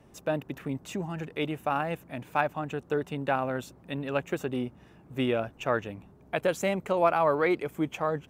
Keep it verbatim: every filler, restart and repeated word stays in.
spent between two hundred eighty-five dollars and five hundred thirteen dollars in electricity via charging. At that same kilowatt hour rate, if we charge